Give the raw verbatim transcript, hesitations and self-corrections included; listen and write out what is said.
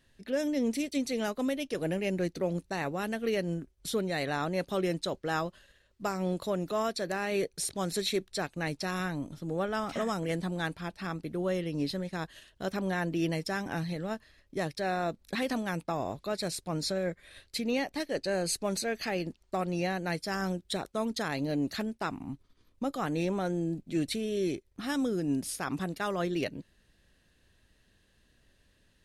อีกเรื่องนึงที่จริงๆแล้วก็ไม่ได้เกี่ยวกับนักเรียนโดยตรงแต่ว่านักเรียนส่วนใหญ่แล้วเนี่ยพอเรียนจบแล้วบางคนก็จะได้สปอนเซอร์ชิพจากนายจ้างสมมุติว่าระหว่างเรียนทำงานพาร์ทไทม์ไปด้วยอะไรอย่างงี้ใช่ไหมคะเราทำงานดีนายจ้างอ่ะเห็นว่าอยากจะให้ทำงานต่อก็จะสปอนเซอร์ทีเนี้ยถ้าเกิดจะสปอนเซอร์ใครตอนนี้นายจ้างจะต้องจ่ายเงินขั้นต่ำเมื่อก่อนนี้มันอยู่ที่ ห้าหมื่นสามพันเก้าร้อย เหรียญ